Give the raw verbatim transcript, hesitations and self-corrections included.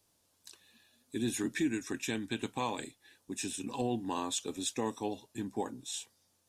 It is reputed for Chempitapalli, which is an old mosque of historical importance.